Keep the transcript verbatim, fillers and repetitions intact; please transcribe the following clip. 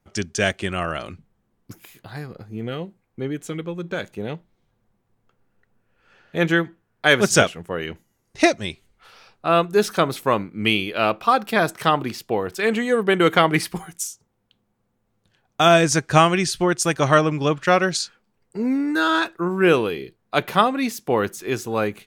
constructed deck in our own. I, you know, maybe it's time to build a deck, you know? Andrew, I have a What's suggestion up? for you. Hit me. Um, this comes from me. Uh, podcast Comedy Sports. Andrew, you ever been to a Comedy Sports? Uh, is a Comedy Sports like a Harlem Globetrotters? Not really. A Comedy Sports is like